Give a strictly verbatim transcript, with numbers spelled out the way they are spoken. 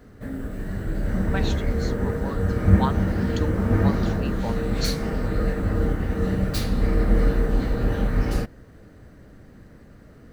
Questions were worth one, two, or three points.